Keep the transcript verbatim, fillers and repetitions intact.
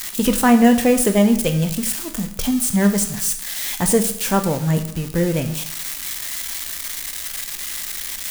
He could find no trace of anything, yet he felt a tense nervousness, as if trouble might be brooding.